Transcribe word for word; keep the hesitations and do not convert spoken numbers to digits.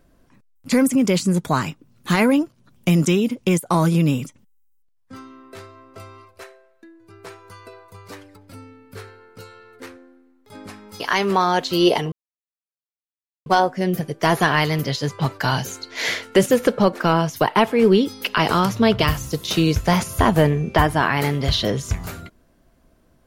Terms and conditions apply. Hiring? Indeed is all you need. I'm Margie and welcome to the Desert Island Dishes podcast. This is the podcast where every week I ask my guests to choose their seven desert island dishes.